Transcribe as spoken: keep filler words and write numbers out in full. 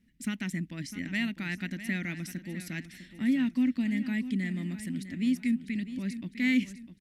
satasen pois siitä velkaa ja katsot seuraavassa kuussa, että ajaa korkoinen kaikkineen, mä oon maksanut sitä viisikymppiä nyt pois, okei. Okay.